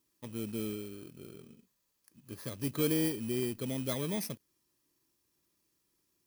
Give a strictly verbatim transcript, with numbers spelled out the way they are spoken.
de, de, de, de faire décoller les commandes d'armement.